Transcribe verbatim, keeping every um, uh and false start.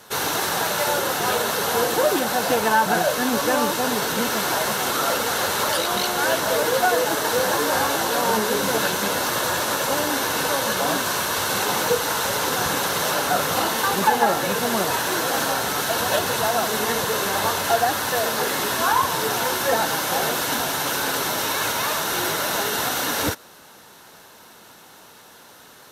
Você grava, eu não sei, não sei, não sei.